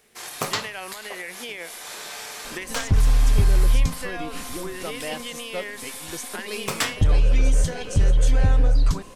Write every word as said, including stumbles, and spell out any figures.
general manager here decided himself with his engineers and he made